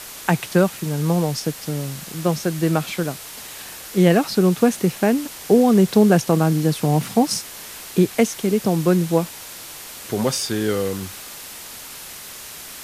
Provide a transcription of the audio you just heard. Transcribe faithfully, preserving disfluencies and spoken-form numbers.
acteur finalement dans cette, euh, dans cette démarche-là. Et alors, selon toi, Stéphane, où en est-on de la standardisation en France et est-ce qu'elle est en bonne voie ? Pour moi, c'est, euh,